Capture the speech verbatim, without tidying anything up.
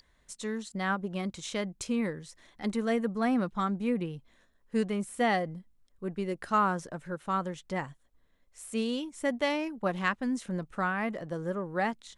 Sisters now began to shed tears and to lay the blame upon Beauty, who they said would be the cause of her father's death. "See," said they, "what happens from the pride of the little wretch.